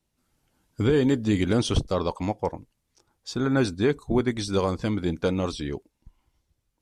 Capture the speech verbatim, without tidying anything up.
D ayen i d-yeglan s usṭerḍeq meqqren, slan-as-d yakk wid i izedɣen tamdint-a n Arezyu.